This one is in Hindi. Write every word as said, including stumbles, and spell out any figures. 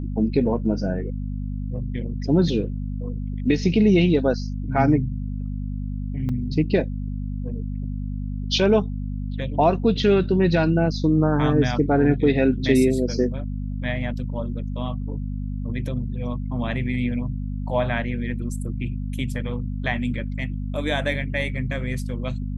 घूम के बहुत मजा आएगा। ओके ओके समझ रहे हो? ओके। बेसिकली यही है बस, खाने। हम्म, हम्म, ठीक है, ओके। चलो। चलो। और कुछ तुम्हें जानना सुनना हाँ, है मैं इसके बारे आपको में, कोई हेल्प चाहिए मैसेज वैसे? करूंगा। मैं या तो कॉल करता हूँ आपको। अभी तो जो हमारी भी यू नो कॉल आ रही है मेरे दोस्तों की कि चलो प्लानिंग करते हैं। अभी आधा घंटा एक घंटा वेस्ट होगा।